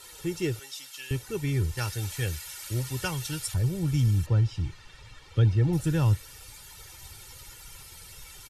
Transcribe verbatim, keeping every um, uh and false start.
推介分析之个别有价证券无不当之财务利益关系。本节目资料